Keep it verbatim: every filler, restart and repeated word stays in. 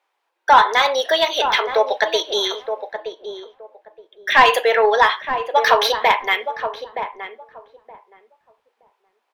ก่อนหน้านี้ก็ยังเห็นทำตัวปกติดีตัวปกติดีใครจะไปรู้ล่ะว่าเขาคิดแบบนั้นว่าเขาคิดแบบนั้นว่าเขาคิดแบบนั้น